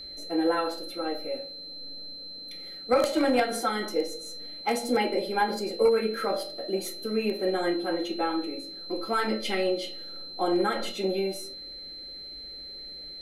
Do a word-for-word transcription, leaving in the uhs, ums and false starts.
and allow us to thrive here. Rodstrom and the other scientists estimate that humanity's already crossed at least three of the nine planetary boundaries on climate change, on nitrogen use,